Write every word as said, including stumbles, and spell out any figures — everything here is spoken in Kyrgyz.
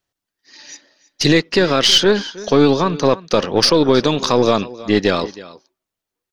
Тилекке каршы коюлган талаптар ошол бойдон калган, — деди ал.